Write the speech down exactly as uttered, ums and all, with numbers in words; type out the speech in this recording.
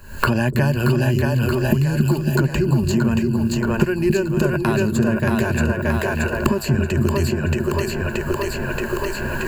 कलाकारहरूलाई उनीहरूको कठिन जीवन र निरन्तर आलोचनाका कारण पछि हटेको देखि हटेको देखि हटेको देखि हटेको देखि